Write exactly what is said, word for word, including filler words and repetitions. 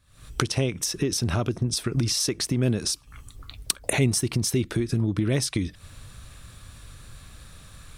protect its inhabitants for at least sixty minutes. Hence, they can stay put and will be rescued.